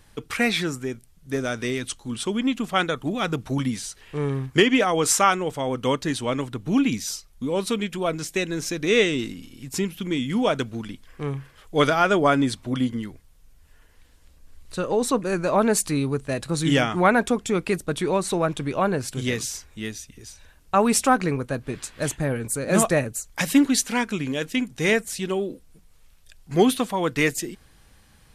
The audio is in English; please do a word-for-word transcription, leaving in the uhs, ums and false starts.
the pressures that, that are there at school. So we need to find out who are the bullies. Mm. Maybe our son or our daughter is one of the bullies. We also need to understand and say, hey, it seems to me you are the bully. Mm. Or the other one is bullying you. So also the honesty with that, because you yeah. want to talk to your kids, but you also want to be honest with yes, them. Yes, yes, yes. Are we struggling with that bit as parents, as no, dads? I think we're struggling. I think dads, you know, most of our dads,